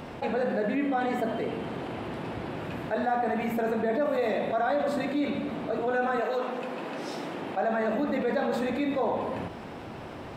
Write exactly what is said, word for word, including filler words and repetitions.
मदद नबी भी पा नहीं सकते। अल्लाह के नबी सल्लल्लाहु अलैहि वसल्लम बैठे हुए हैं और आए मुशरिकीन और उलमा यहूद उलमा यहूद ने भेजा मुशरिकीन को